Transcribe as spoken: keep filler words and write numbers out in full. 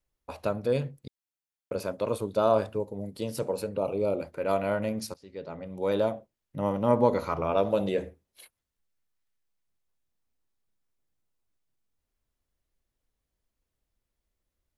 bastante. Presentó resultados, estuvo como un quince por ciento arriba de lo esperado en earnings, así que también vuela. No, me- no me puedo quejar, la verdad, un buen día.